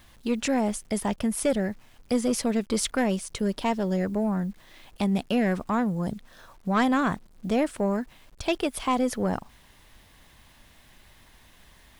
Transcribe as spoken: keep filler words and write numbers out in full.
Your dress, as I consider, is a sort of disgrace to a cavalier born and the heir of Arnwood. Why not, therefore, take its hat as well?"